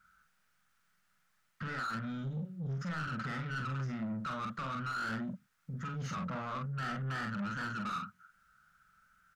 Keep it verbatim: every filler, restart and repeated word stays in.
对啊，你你这样很便宜的东西，你到到那就一小包卖卖什么三十八？